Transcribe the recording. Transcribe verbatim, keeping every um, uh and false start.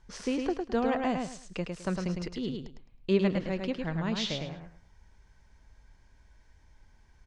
sees that Dora S gets something to eat, even if I give her my share.